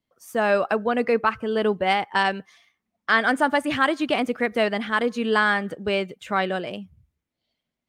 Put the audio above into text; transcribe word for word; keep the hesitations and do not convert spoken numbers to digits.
So I want to go back a little bit. Um, and Ansan, firstly, how did you get into crypto? Then how did you land with TryLolly?